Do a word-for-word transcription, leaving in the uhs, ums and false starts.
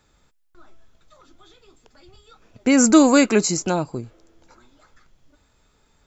пизду выключись нахуй